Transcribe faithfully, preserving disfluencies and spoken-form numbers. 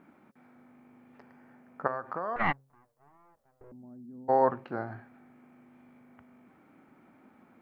Какая в Майорке?